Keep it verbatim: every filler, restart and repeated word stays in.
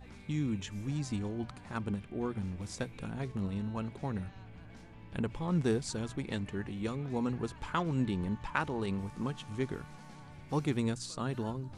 huge, wheezy old cabinet organ was set diagonally in one corner, and upon this, as we entered, a young woman was pounding and paddling with much vigor, while giving us sidelong